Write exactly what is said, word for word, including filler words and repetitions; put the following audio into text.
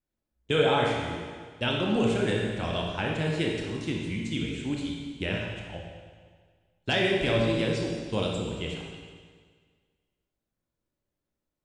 六月二十日，两个陌生人找到盘山县城信局纪委书记严海潮。来人表情严肃，做了自我介绍。